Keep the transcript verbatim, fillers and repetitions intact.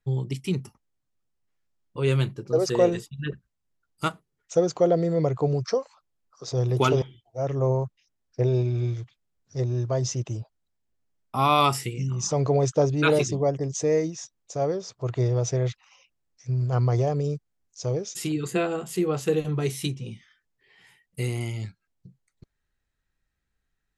como distinto, obviamente. ¿Sabes Entonces, cuál? decirle, ah, ¿Sabes cuál a mí me marcó mucho? O sea, el hecho ¿cuál? de jugarlo, el, el Vice City. Ah, sí, Y no, son como estas vibras clásico. igual del seis, ¿sabes? Porque va a ser en, a Miami, ¿sabes? Sí, o sea, sí va a ser en Vice City. Eh,